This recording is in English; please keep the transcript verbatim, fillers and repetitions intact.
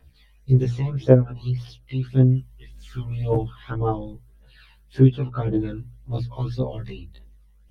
In the same ceremony, Stephen Fumio Hamao, future cardinal, was also ordained.